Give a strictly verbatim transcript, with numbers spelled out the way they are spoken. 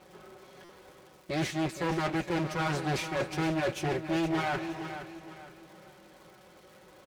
Jeśli chcemy, aby ten czas doświadczenia cierpienia